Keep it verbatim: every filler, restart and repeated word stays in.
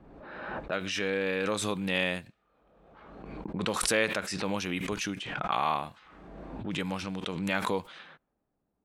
Takže rozhodne, kto chce, tak si to môže vypočuť a bude možno mu to nejako